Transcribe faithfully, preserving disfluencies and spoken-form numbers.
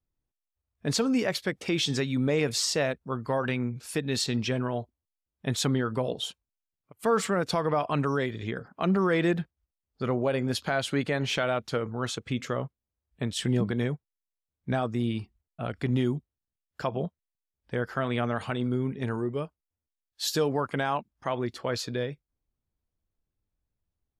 and some of the expectations that you may have set regarding fitness in general and some of your goals. But first, we're going to talk about underrated here. Underrated, was at a wedding this past weekend. Shout out to Marissa Petro and Sunil Ganu. Now the uh, Ganu couple. They are currently on their honeymoon in Aruba. Still working out probably twice a day.